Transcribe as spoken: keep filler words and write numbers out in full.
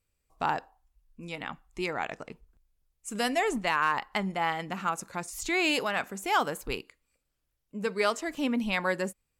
But, you know, theoretically. So then there's that. And then the house across the street went up for sale this week. The realtor came and hammered this